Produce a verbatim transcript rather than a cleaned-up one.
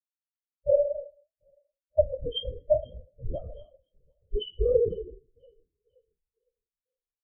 at the same time, destroy